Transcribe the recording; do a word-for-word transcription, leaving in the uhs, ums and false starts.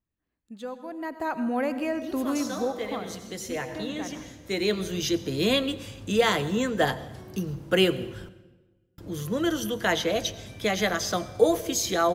Teremos I P C A quinze, teremos o I G P M e ainda emprego. Os números do CAGED, que é a geração oficial